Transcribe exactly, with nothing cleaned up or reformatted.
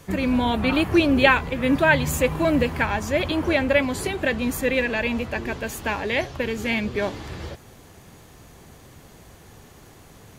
immobili, quindi a eventuali seconde case in cui andremo sempre ad inserire la rendita catastale, per esempio